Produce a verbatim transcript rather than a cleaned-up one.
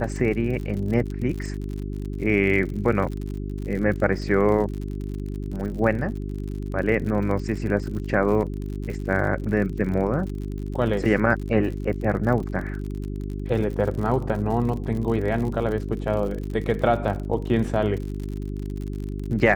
esta serie en Netflix. Eh, bueno, eh, me pareció muy buena, ¿vale? No, no sé si la has escuchado, está de, de moda. ¿Cuál es? Se llama El Eternauta. El Eternauta, no, no tengo idea, nunca la había escuchado. ¿De, de qué trata o quién sale? Ya,